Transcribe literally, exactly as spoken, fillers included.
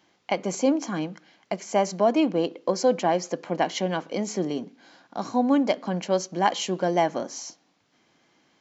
At the same time, excess body weight also drives the production of insulin, a hormone that controls blood sugar levels.